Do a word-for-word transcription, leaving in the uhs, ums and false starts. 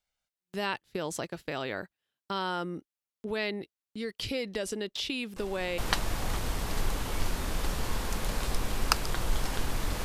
that feels like a failure. Um, when your kid doesn't achieve the way